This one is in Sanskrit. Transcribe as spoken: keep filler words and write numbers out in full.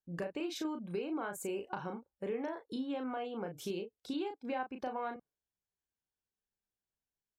गतेषु द्वे मासे अहं ऋण ई एम् ऐ मध्ये कियत् व्यापितवान्?